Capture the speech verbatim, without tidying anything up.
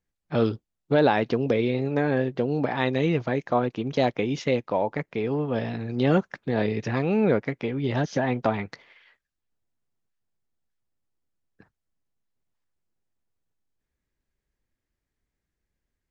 Ừ, với lại chuẩn bị nó chuẩn bị ai nấy thì phải coi kiểm tra kỹ xe cộ các kiểu về nhớt rồi thắng rồi các kiểu gì hết cho an toàn.